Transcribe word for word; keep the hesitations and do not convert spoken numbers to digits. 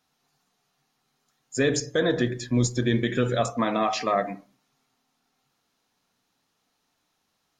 Selbst Benedikt musste den Begriff erst mal nachschlagen.